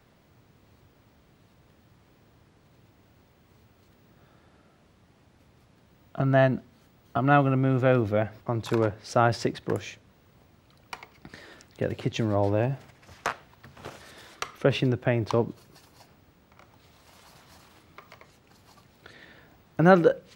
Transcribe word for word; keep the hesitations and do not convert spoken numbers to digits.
And then I'm now going to move over onto a size six brush. Get the kitchen roll there. Freshen the paint up. And